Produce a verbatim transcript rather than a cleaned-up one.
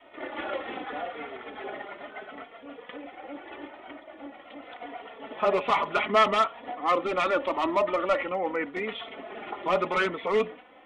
هذا صاحب الحمامة عارضين عليه طبعا مبلغ لكن هو ما يبيش. وهذا ابراهيم سعود